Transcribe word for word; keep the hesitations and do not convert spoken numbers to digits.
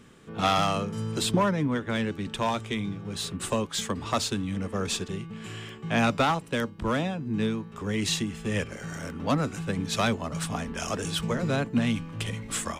Uh, this morning we're going to be talking with some folks from Husson University about their brand new Gracie Theater. And one of the things I want to find out is where that name came from.